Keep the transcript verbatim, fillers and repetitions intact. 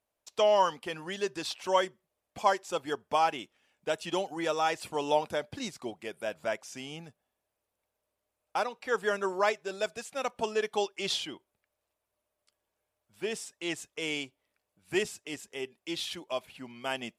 storm can really destroy parts of your body that you don't realize for a long time. Please go get that vaccine. I don't care if you're on the right, the left. This is not a political issue. This is a this is an issue of humanity.